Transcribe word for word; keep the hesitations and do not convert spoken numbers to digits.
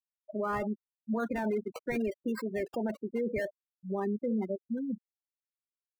while I'm working on these extraneous pieces, there's so much to do here, one thing at a time.